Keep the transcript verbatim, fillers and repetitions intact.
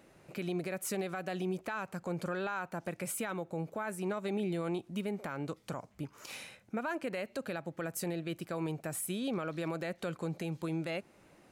che l'immigrazione vada limitata, controllata, perché siamo con quasi nove milioni diventando troppi. Ma va anche detto che la popolazione elvetica aumenta sì, ma lo abbiamo detto al contempo invecchia.